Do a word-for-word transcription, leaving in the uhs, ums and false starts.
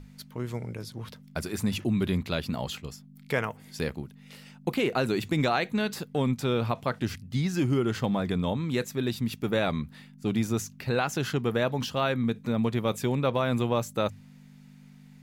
Prüfung untersucht. Also ist nicht unbedingt gleich ein Ausschluss. Genau. Sehr gut. Okay, also ich bin geeignet und äh, habe praktisch diese Hürde schon mal genommen. Jetzt will ich mich bewerben. So dieses klassische Bewerbungsschreiben mit einer Motivation dabei und sowas, das